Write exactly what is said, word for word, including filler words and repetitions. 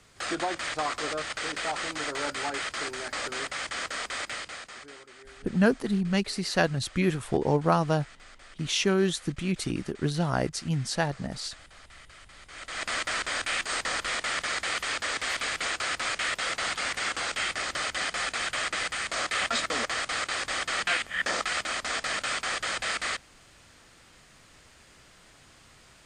If you'd like to talk with us, please hop into the red light sitting next to me. But note that he makes his sadness beautiful, or rather, he shows the beauty that resides in sadness.